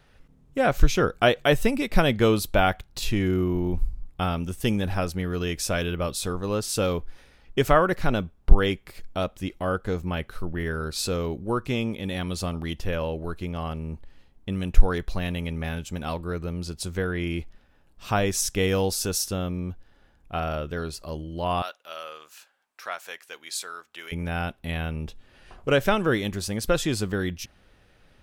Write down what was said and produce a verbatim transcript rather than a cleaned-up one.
Yeah, for sure. I, I think it kind of goes back to um, the thing that has me really excited about serverless. So if I were to kind of break up the arc of my career, so working in Amazon retail, working on inventory planning and management algorithms, it's a very high scale system. Uh, there's a lot of traffic that we serve doing that. And what I found very interesting, especially as a very